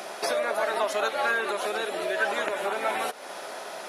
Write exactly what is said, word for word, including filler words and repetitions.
যশোরের যশোরের